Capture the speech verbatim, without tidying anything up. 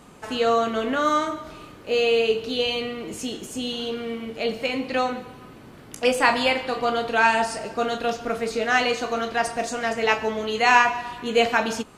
o no, eh, quién, si, si el centro es abierto con, otras, con otros profesionales o con otras personas de la comunidad y deja visitar